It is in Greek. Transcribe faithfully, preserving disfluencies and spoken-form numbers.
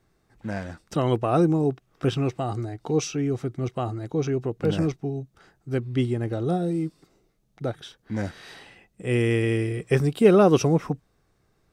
Ναι, ναι. Τρώνε το παράδειγμα, ο περσινός Παναθηναϊκός ή ο φετινός Παναθηναϊκός ή ο προπέρσινος, ναι, που δεν πήγαινε καλά. Ή... Εντάξει. Ναι. Ε, Εθνική Ελλάδος όμως που